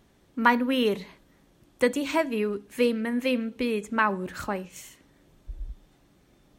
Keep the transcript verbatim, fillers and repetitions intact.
Mae'n wir, dydy heddiw ddim yn ddim byd mawr chwaith.